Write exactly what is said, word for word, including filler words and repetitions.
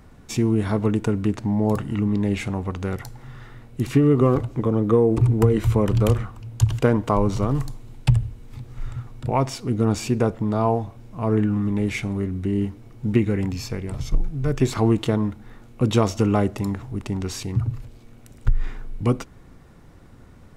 See, we have a little bit more illumination over there. If we were go gonna go way further, ten thousand watts, we're gonna see that now our illumination will be bigger in this area. So that is how we can adjust the lighting within the scene. But